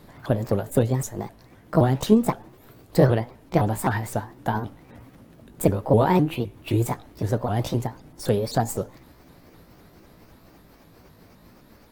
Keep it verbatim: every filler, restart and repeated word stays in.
后来做了浙江省的公安厅长，最后呢调到上海市啊当这个国安局局长，就是国安厅长，所以算是